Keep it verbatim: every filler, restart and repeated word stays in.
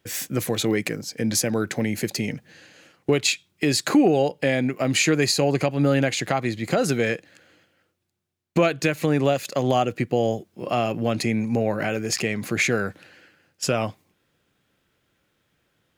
The Force Awakens in December twenty fifteen, which is cool. And I'm sure they sold a couple million extra copies because of it, but definitely left a lot of people uh, wanting more out of this game for sure. So